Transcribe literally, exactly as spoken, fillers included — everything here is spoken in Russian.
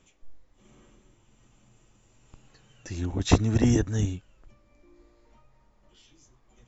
ты очень вредный